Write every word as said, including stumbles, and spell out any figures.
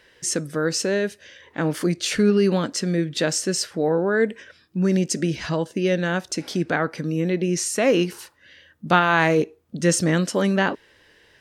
subversive. And if we truly want to move justice forward, we need to be healthy enough to keep our communities safe by dismantling that.